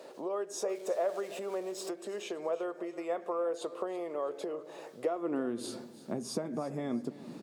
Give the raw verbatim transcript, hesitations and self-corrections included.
Lord, say to every human institution, whether it be the emperor supreme or to governors as sent by him to